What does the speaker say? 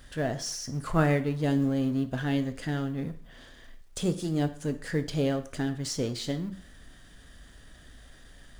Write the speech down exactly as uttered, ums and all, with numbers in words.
dress?" inquired a young lady behind the counter, taking up the curtailed conversation.